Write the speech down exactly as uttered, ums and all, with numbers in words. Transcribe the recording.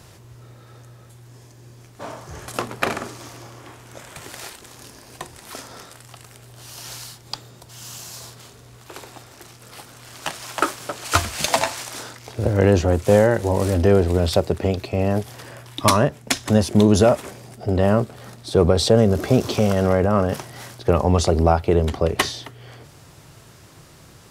So there it is right there. What we're going to do is we're going to set the paint can on it, and this moves up and down. So by setting the paint can right on it, it's going to almost like lock it in place.